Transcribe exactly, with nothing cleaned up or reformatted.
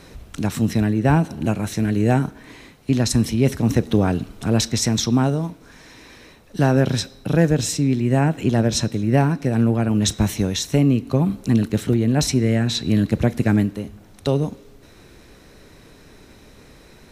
la funcionalidad, la racionalidad y la sencillez conceptual, a las que se han sumado la reversibilidad y la versatilidad que dan lugar a un espacio escénico en el que fluyen las ideas y en el que prácticamente todo